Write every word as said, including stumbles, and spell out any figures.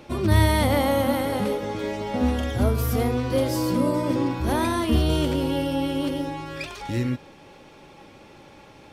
ausente su país.